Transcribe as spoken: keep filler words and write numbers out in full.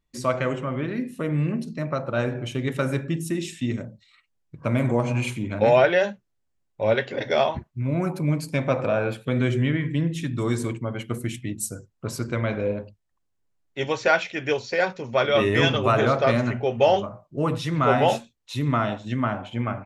Só que a última vez foi muito tempo atrás. Eu cheguei a fazer pizza e esfirra. Eu também gosto de esfirra, né? Olha, olha que legal. Muito, muito tempo atrás. Acho que foi em dois mil e vinte e dois a última vez que eu fiz pizza, para você ter uma ideia. E você acha que deu certo? Valeu a Deu, pena? O valeu a resultado pena. ficou bom? Va- Ô, Ficou demais, bom? demais, demais, demais.